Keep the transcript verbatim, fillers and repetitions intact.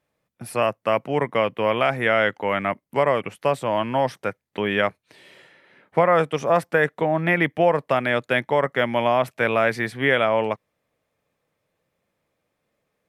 saattaa purkautua lähiaikoina. Varoitustaso on nostettu ja varoitusasteikko on neliportainen, joten korkeammalla asteella ei siis vielä olla